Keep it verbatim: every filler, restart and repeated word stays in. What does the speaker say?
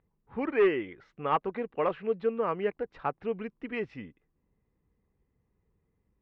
Hurray! স্নাতকের পড়াশোনার জন্য আমি একটা ছাত্রবৃত্তি পেয়েছি।